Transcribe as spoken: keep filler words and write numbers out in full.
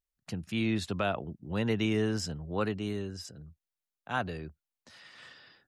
confused about when it is and what it is, and I do.